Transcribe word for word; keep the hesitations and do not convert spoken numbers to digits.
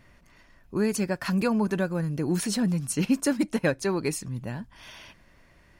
왜 제가 강경 모드라고 하는데 웃으셨는지 좀 이따 여쭤보겠습니다.